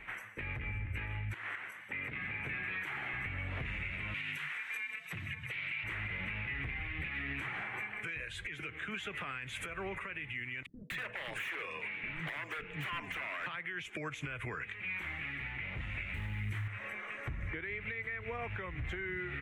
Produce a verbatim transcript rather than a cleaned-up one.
This is the Coosa Pines Federal Credit Union Tip-Off Show on the Tom Tiger Sports Network. Good evening and welcome to